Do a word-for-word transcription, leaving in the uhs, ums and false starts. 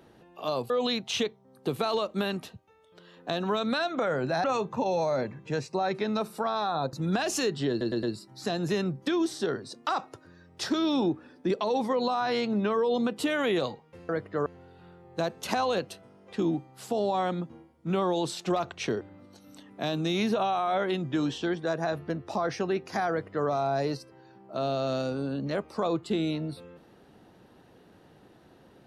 of early chick development. And remember that cord, just like in the frogs, messages, sends inducers up to the overlying neural material character that tell it to form neural structure. And these are inducers that have been partially characterized, uh, and they're proteins.